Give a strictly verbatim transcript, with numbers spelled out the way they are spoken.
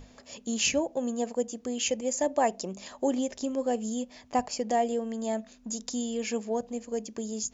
И еще у меня вроде бы еще две собаки, улитки, муравьи, так все далее у меня, дикие животные вроде бы есть.